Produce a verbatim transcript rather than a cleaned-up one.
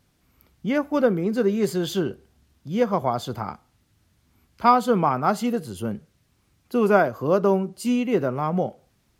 耶户的名字的意思是耶和华是他，他是玛拿西的子孙，住在河东基列的拉末，